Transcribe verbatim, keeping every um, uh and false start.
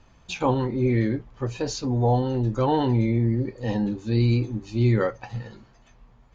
Chong-yu, Professor Wong Gong-yu, and V. Veerapan.